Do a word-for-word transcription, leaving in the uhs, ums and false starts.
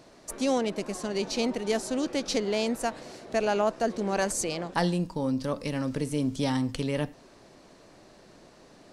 Questi UNIT, che sono dei centri di assoluta eccellenza per la lotta al tumore al seno. All'incontro erano presenti anche le rappresentanze